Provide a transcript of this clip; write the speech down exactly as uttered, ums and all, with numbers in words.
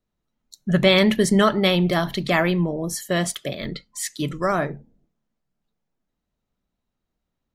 The band was not named after Gary Moore's first band, Skid Row.